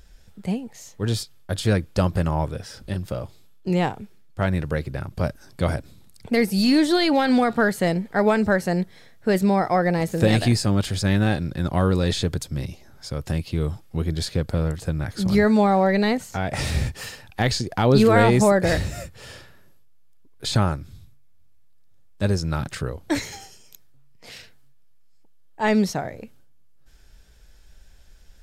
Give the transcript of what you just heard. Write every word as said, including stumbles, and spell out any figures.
Thanks. We're just, I just feel like dumping all this info. Yeah. Probably need to break it down, but go ahead. There's usually one more person or one person who is more organized than the other. Thank you so much for saying that. And in our relationship, it's me. So thank you. We can just skip over to the next one. You're more organized? I actually, I was you raised. You are a hoarder. Sean, that is not true. I'm sorry.